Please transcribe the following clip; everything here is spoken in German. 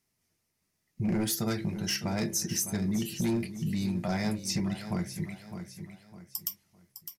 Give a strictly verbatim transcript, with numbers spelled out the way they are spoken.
In Österreich und der Schweiz ist der Milchling wie in Bayern ziemlich häufig.